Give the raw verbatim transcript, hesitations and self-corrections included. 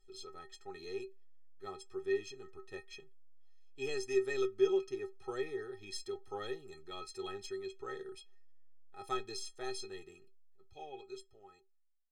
of Acts twenty-eight, God's provision and protection. He has the availability of prayer. He's still praying and God's still answering his prayers. I find this fascinating. Paul at this point